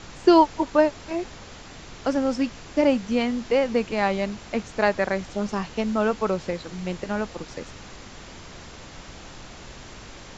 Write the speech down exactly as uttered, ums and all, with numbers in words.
súper, o sea, no soy creyente de que hayan extraterrestres, o sea, es que no lo proceso, mi mente no lo procesa.